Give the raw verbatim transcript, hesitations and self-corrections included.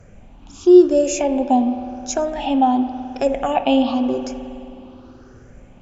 C. V. Shanmugam, Chong Heman, and R. A. Hamid.